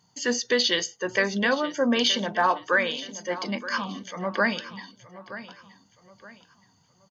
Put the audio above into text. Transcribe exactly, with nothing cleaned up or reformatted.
suspicious that there's no information about brains that didn't come from a brain.